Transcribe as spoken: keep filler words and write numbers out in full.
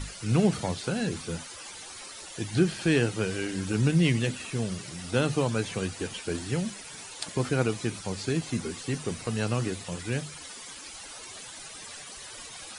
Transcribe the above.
non française de faire, de mener une action d'information et de persuasion pour faire adopter le français, si possible, comme première langue étrangère